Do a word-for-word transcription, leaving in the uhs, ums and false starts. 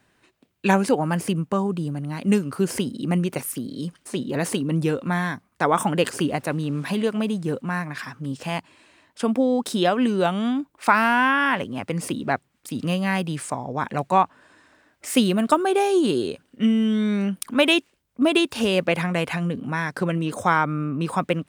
เรารู้สึกว่ามันซิมเปิลดีมันง่ายหนึ่งคือสีมันมีแต่สีสีและสีมันเยอะมากแต่ว่าของเด็กสีอาจจะมีให้เลือกไม่ได้เยอะมากนะคะมีแค่ชมพูเขียวเหลืองฟ้าอะไรเงี้ยเป็นสีแบบสีง่ายๆดีฟอลต์อะแล้วก็สีมันก็ไม่ได้อืมไม่ได้ไม่ได้เทไปทางใดทางหนึ่งมากคือมันมีความมีความเป็น